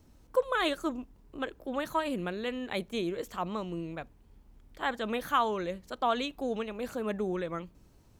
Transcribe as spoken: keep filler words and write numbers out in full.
ก็ไม่คือมันกูไม่ค่อยเห็นมันเล่น ไอ จี ด้วยซ้ำอ่ะมึงแบบแทบจะไม่เข้าเลยสตอรี่กูมันยังไม่เคยมาดูเลยมั้ง